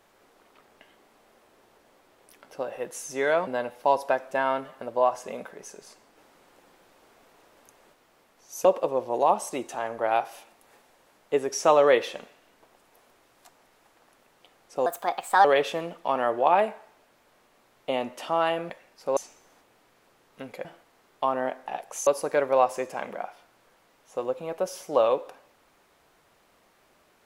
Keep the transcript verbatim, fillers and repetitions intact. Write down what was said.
until it hits zero, and then it falls back down and the velocity increases. Slope of a velocity time graph is acceleration. So let's put acceleration on our y and time, so let's, okay, on our x. Let's look at a velocity time graph. So looking at the slope,